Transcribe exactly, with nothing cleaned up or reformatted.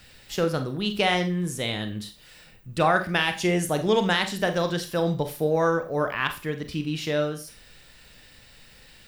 shows on the weekends and dark matches, like little matches that they'll just film before or after the T V shows.